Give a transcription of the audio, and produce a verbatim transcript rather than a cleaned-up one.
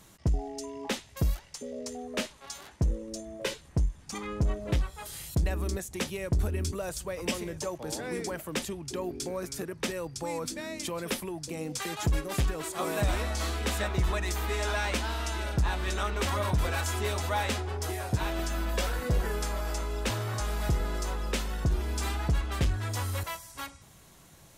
Never missed a year, putting blood, sweat among the dopest. We went from two dope boys to the billboards. Jordan flu game, bitch, we gon' still score. Hold up, tell me what it feel like. I've been on the road, but I still write.